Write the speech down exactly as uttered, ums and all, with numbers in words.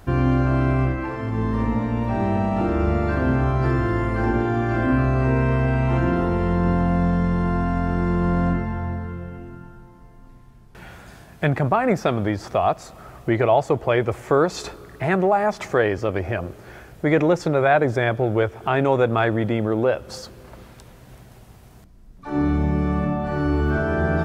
And combining some of these thoughts, we could also play the first and last phrase of a hymn. We could listen to that example with "I know that my Redeemer lives."